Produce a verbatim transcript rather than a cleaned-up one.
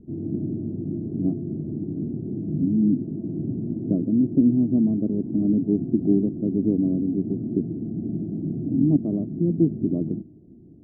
Ja niin, käytännössä ihan samalta ruotsalainen bussi kuulostaa kuin suomalaisenkin bussi. Matalasti ja bussi vaikuttaa.